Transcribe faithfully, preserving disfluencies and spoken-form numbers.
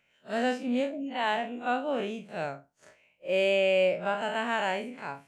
Mas acho que minha culinária favorita é batata ralada e carne.